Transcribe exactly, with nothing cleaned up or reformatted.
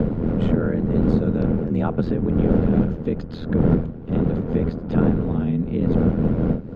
Sure, it, it's uh, the, in the opposite, when you have a fixed scope and a fixed timeline, is